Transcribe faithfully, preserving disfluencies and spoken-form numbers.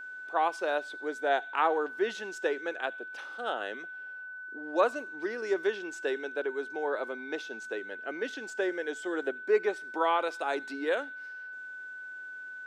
process was that our vision statement at the time wasn't really a vision statement, that it was more of a mission statement. A mission statement is sort of the biggest, broadest idea.